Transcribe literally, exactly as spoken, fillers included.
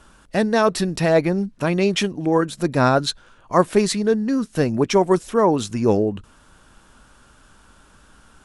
And now, Tintaggon, thine ancient lords the gods are facing a new thing which overthrows the old.